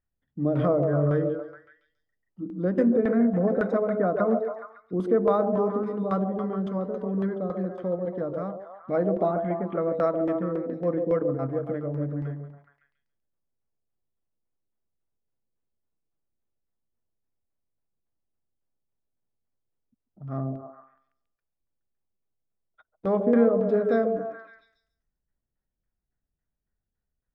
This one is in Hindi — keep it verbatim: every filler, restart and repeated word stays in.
मजा आ गया भाई। लेकिन तेने भी बहुत अच्छा ओवर किया था उस, उसके बाद दो तीन दिन बाद भी जो मैच हुआ था तो उन्हें भी काफी अच्छा ओवर किया था भाई। जो पांच विकेट लगातार लिए थे वो रिकॉर्ड बना दिया अपने गाँव में तुमने। हाँ तो फिर अब जैसे